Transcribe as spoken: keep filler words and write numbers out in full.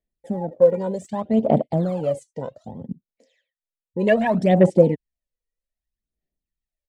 for reporting on this topic at L A S dot com. We know how devastated